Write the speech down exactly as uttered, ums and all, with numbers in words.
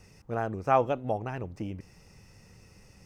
เวลาหนูเศร้าก็มองหน้าขนมจีน